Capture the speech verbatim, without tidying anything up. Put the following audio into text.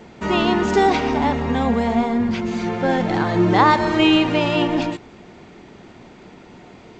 Seems to have no end, but I'm not leaving.